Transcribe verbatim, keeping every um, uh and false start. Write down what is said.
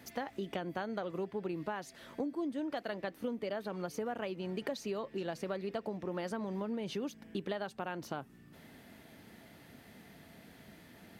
i cantant del grup Obrim Pas, un conjunt que ha trencat fronteres amb la seva reivindicació i la seva lluita compromesa amb un món més just i ple d'esperança.